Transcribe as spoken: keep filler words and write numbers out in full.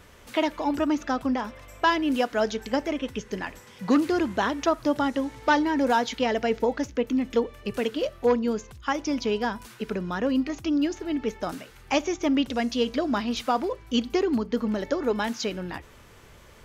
ఇక్కడ కాంప్రమైజ్ కాకుండా pan India project గా తెరకెక్కిస్తున్నాడు. గుంటూరు బ్యాక్ డ్రాప్ తో పాటు పల్నాడు రాజకీయాలపై ఫోకస్ పెట్టినట్లు ఇప్పటికే ఓ న్యూస్ హల్చల్ చేయగా ఇప్పుడు మరో ఇంట్రెస్టింగ్ న్యూస్ వినిపిస్తోంది. ఎస్ఎస్ఎంబి ట్వంటీ ఎయిట్ లో మహేష్ బాబు ఇద్దరు ముద్దుగుమ్మలతో రొమాన్స్ చేయనున్నాడు.